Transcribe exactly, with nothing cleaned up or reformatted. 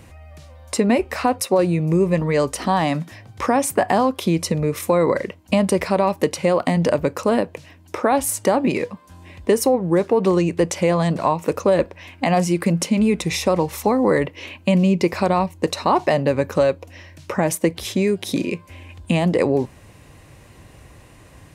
To make cuts while you move in real time, press the L key to move forward, and to cut off the tail end of a clip, press W. This will ripple delete the tail end off the clip, and as you continue to shuttle forward and need to cut off the top end of a clip, press the Q key, and it will